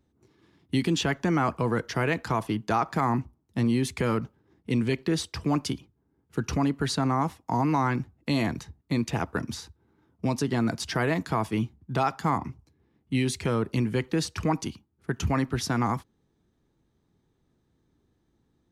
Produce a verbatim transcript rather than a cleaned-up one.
You can check them out over at trident coffee dot com and use code Invictus twenty for twenty percent off online and in tap rooms. Once again, that's trident coffee dot com. Use code Invictus twenty for twenty percent off.